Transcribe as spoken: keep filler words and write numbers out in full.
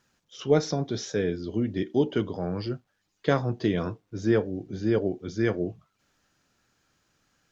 soixante-seize rue des Hautes Granges, quarante et un, zéro zéro zéro